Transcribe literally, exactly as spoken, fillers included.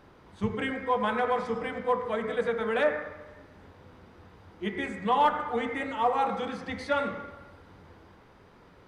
supreme court मान्यवर supreme court कही से बेले it is not with in our jurisdiction